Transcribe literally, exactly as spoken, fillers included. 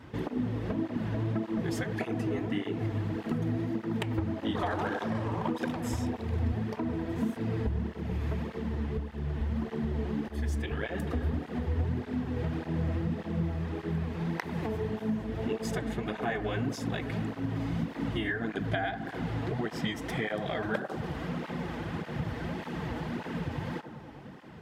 There's like painting in the the armor plates. Just in red. Stuck from the high ones, like here in the back, where it sees tail armor.